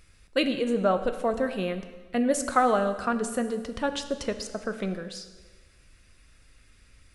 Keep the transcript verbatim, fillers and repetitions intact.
Lady Isabel put forth her hand, and Miss Carlyle condescended to touch the tips of her fingers.